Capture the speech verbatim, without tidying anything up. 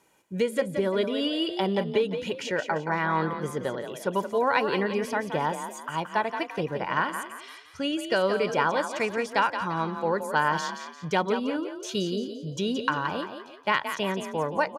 visibility and the big picture around visibility. So before I introduce our guests, I've got a quick favor to ask. Please go to dallastravers.com forward slash W T D I. That stands for What